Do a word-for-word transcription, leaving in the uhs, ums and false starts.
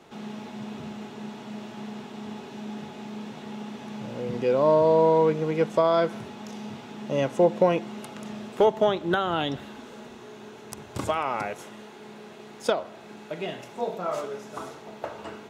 We can get all, can we get five? And four point nine five. So, again, full power this time.